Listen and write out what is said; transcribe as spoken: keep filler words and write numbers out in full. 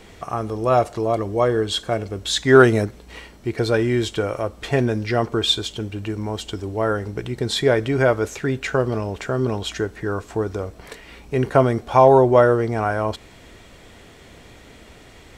on the left, a lot of wires kind of obscuring it because I used a, a pin and jumper system to do most of the wiring. But you can see I do have a three terminal terminal strip here for the incoming power wiring, and I also